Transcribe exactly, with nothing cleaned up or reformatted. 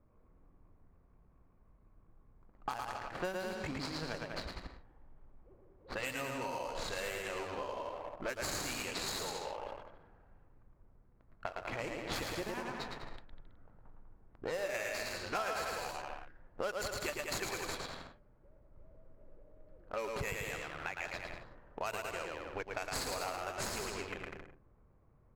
I have thirty pieces of eight. Say no more, say no more. Let's see a sword. Okay, check it out. Yes, a nice one. Let's get to it. Okay, you maggot. Why don't you whip that sword out and let's see what you can do.